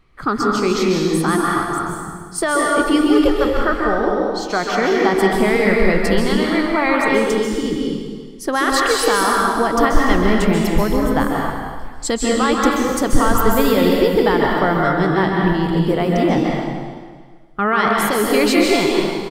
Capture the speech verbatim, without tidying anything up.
concentration in the synapse. So if you look at the purple structure, that's a carrier protein and it requires A T P. So ask yourself, what type of membrane transport is that? So if you'd like to, to pause the video and think about it for a moment, that would be a good idea. Alright, so here's your hint.